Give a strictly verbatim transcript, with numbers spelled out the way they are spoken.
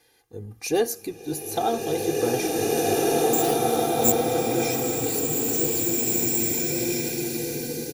Im Jazz gibt es zahlreiche Beispiele für die unterschiedlichsten Besetzungen.